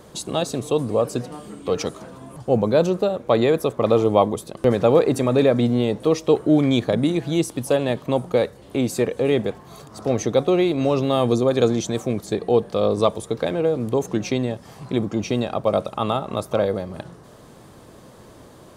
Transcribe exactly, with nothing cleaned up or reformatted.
на семьсот двадцать точек. Оба гаджета появятся в продаже в августе. Кроме того, эти модели объединяет то, что у них обеих есть специальная кнопка Acer Rapid, с помощью которой можно вызывать различные функции от запуска камеры до включения или выключения аппарата. Она настраиваемая.